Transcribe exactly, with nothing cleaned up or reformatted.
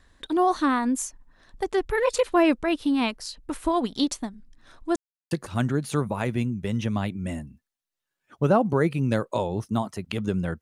On all hands, that the primitive way of breaking eggs before we eat them was six hundred surviving Benjamite men. Without breaking their oath not to give them their